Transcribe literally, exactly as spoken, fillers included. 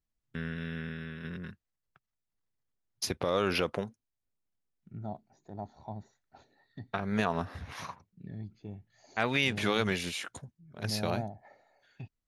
Hmm, c'est pas le Japon. Non, c'était la France. Ah merde. Ok. Ah oui, purée, Euh, mais je suis con. Ouais, c'est vrai. voilà.